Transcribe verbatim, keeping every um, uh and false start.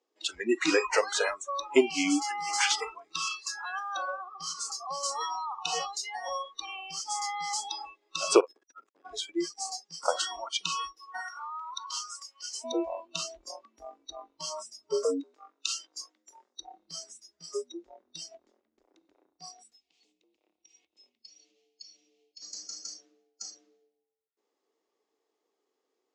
to manipulate drum sounds in new and interesting ways. That's all in this video. Thanks for watching.